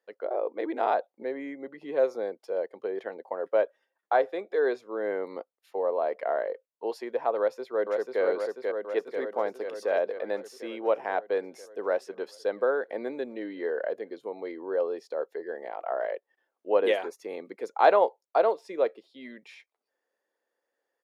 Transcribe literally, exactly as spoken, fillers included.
like, oh, maybe not. Maybe maybe he hasn't uh, completely turned the corner. But I think there is room for, like, all right, we'll see the, how the rest of this road trip goes, get the three points, like you said, and then see what happens the rest of December. And then the new year, I think, is when we really start figuring out, all right, what is yeah. this team? Because I don't I don't see, like, a huge